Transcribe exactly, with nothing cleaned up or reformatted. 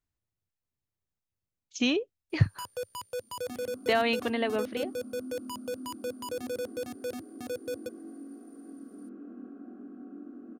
¿Sí? ¿Te va bien con el agua fría?